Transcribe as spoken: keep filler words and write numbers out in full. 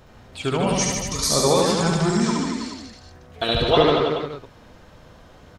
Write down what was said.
Tu veux droite? À droite? À la droite?